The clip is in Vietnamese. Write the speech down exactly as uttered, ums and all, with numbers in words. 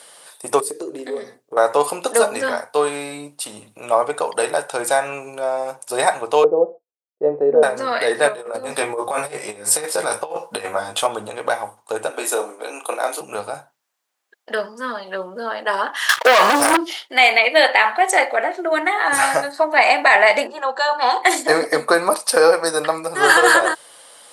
thì tôi sẽ tự đi luôn. Và tôi không tức giận gì cả. Tôi chỉ nói với cậu đấy là thời gian uh, giới hạn của tôi thôi. Thì em thấy là rồi, đấy là đều là những cái mối quan hệ sếp rất là tốt để mà cho mình những cái bài học tới tận bây giờ mình vẫn còn áp dụng được á. Đúng rồi, đúng rồi, đó. Ủa, này nãy giờ tám quá trời quá đất luôn á. À, không phải em bảo là định đi nấu cơm hả? em, em quên mất, trời ơi, bây giờ năm giờ rồi.